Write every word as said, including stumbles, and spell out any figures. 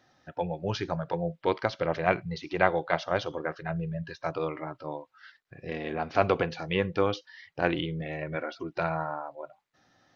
me pongo música o me pongo un podcast, pero al final ni siquiera hago caso a eso, porque al final mi mente está todo el rato eh, lanzando pensamientos, tal, y me, me resulta, bueno,